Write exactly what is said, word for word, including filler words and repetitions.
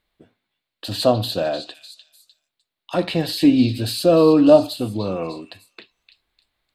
The sun said, "I can see the soul of the world."